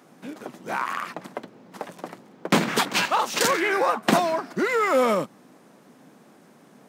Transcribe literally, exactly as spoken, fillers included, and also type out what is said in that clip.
I'll show you what for! Yeah.